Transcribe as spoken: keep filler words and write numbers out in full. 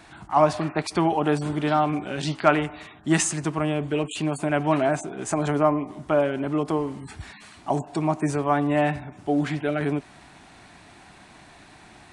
alespoň textovou odezvu, kdy nám říkali, jestli to pro ně bylo přínosné nebo ne. Samozřejmě tam úplně nebylo to automatizovaně použitelné.